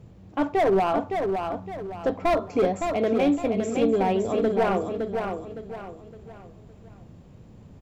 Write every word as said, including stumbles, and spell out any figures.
After a while, After a while, the crowd clears and a man can be seen lying on the ground.